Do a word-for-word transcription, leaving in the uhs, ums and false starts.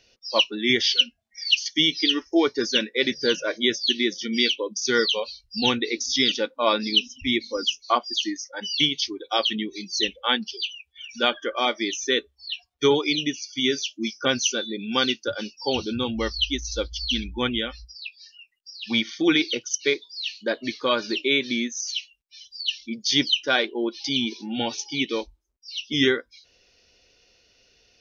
population. Speaking reporters and editors at yesterday's Jamaica Observer, Monday Exchange at all newspapers, offices and Beechwood Avenue in Saint Andrew, Doctor Harvey said, though in this phase we constantly monitor and count the number of cases of chikungunya, we fully expect that because the Aedes aegypti mosquito here